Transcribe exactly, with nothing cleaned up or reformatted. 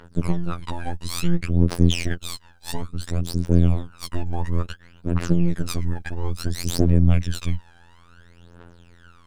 The combat pilot pursued towards these ships. Circumstances they are, still moderate, when truly considerate towards his Sicilian Majesty.